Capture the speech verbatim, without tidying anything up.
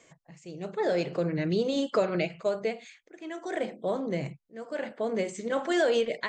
Así, no puedo ir con una mini, con un escote, porque no corresponde, no corresponde. Es decir, no puedo ir